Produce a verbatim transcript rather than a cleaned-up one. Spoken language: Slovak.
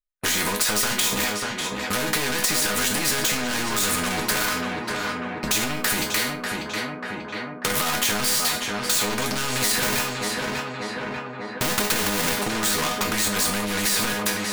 Život sa začne. Veľké veci sa vždy začínajú zvnútra. Jim Quick. Prvá časť. Slobodná myseľ. Nepotrebujeme kúzla, aby sme zmenili svet.